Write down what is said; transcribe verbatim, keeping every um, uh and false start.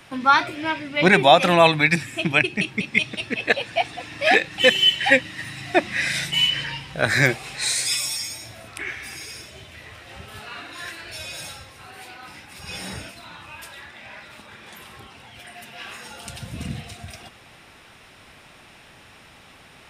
ఒరే బాత్రూమ్ లోపల పెట్టి బండి